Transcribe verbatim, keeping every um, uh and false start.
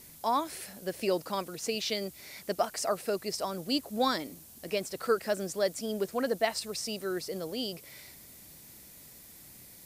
Off the field conversation, the Bucs are focused on week one against a Kirk Cousins-led team with one of the best receivers in the league.